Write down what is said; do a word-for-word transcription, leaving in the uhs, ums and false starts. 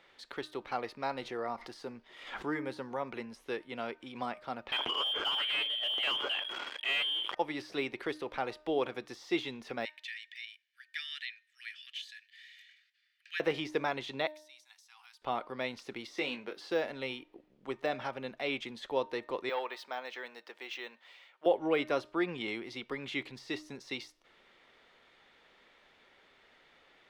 Crystal Palace manager after some rumours and rumblings that, you know, he might kind of... Obviously, the Crystal Palace board have a decision to make, J P, regarding Roy Hodgson. Whether he's the manager next season at Selhurst Park remains to be seen, but certainly with them having an ageing squad, they've got the oldest manager in the division. What Roy does bring you is he brings you consistency